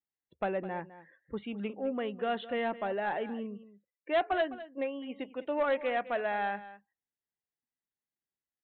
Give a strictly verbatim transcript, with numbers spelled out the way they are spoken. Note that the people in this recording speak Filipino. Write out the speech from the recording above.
pala na posibleng, oh my gosh, kaya pala, I mean, kaya pala naiisip ko to or kaya pala